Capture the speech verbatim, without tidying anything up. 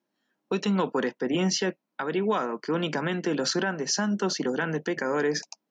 Hoy tengo por experiencia averiguado que únicamente los grandes santos y los grandes pecadores